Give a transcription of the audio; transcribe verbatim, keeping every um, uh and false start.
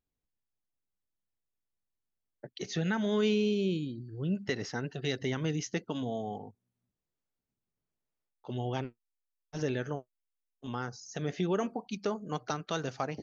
Que suena muy, muy interesante, fíjate, ya me diste como, como ganas de leerlo más. Se me figura un poquito, no tanto al de Fahrenheit